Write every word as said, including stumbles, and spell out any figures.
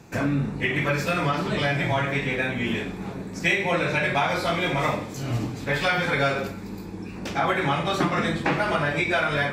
ఎట్టి పరిస్థితుల్లో master plan ని మోడిఫై చేయడానికి వీల్లేదు. స్టేక్ హోల్డర్స్ అంటే భాగస్వాములు మనం, స్పెషల్ ఆఫీసర్ కాదు కాబట్టి మనతో సంప్రదించుకుంటా మన అంగీకారం లేక